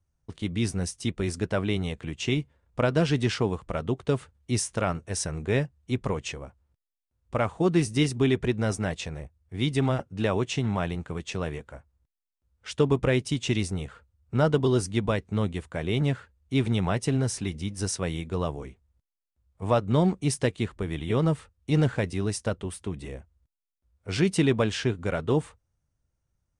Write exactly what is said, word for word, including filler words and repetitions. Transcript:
бизнес типа изготовления ключей, продажи дешевых продуктов из стран эс эн гэ и прочего. Проходы здесь были предназначены, видимо, для очень маленького человека. Чтобы пройти через них, надо было сгибать ноги в коленях и внимательно следить за своей головой. В одном из таких павильонов и находилась тату-студия. Жители больших городов